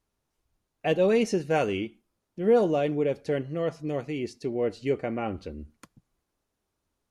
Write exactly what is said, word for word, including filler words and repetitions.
At Oasis Valley, the rail line would have turned north-northeast towards Yucca Mountain.